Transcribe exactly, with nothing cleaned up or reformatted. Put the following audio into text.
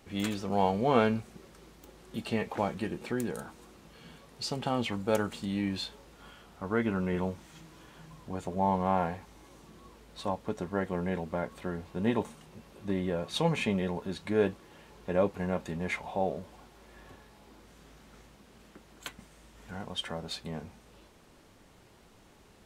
If you use the wrong one, you can't quite get it through there. Sometimes we're better to use a regular needle with a long eye. So I'll put the regular needle back through. The needle, the uh, sewing machine needle is good at opening up the initial hole. Alright, let's try this again.